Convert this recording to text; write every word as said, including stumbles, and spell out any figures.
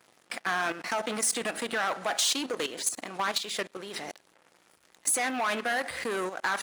um, helping a student figure out what she believes and why she should believe it. Sam Weinberg, who after